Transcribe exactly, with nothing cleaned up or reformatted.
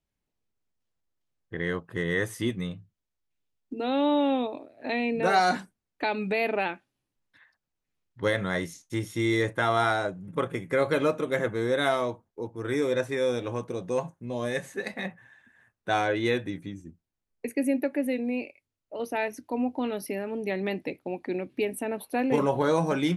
Creo que es Sydney. No, ay no, Da. Canberra. Bueno, ahí sí, sí estaba, porque creo que el otro que se me hubiera o- ocurrido hubiera sido de los otros dos, no ese. Estaba bien difícil. Es que siento que Sydney, o sea, es como conocida mundialmente, como que uno piensa en Australia. Por y- los Juegos Olímpicos.